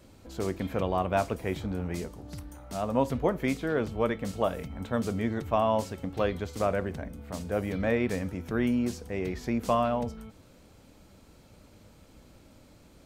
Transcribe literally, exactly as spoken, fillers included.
so it can fit a lot of applications and vehicles. Uh, the most important feature is what it can play. In terms of music files, it can play just about everything, from W M A to M P threes, A A C files.